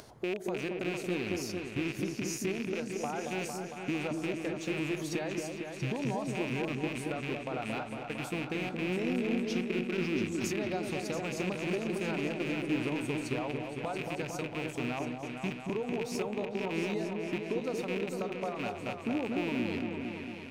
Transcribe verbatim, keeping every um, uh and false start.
ou fazer transferência. Verifique sempre as páginas e os aplicativos oficiais do nosso governo do Estado do Paraná, para que isso não tenha nenhum tipo de prejuízo. A C N H Social vai ser uma grande ferramenta de inclusão social, qualificação profissional e promoção da autonomia de todas as famílias do Estado do Paraná, da tua autonomia.